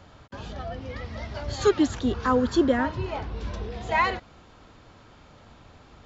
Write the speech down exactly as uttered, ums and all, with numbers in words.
Суперский, а у тебя?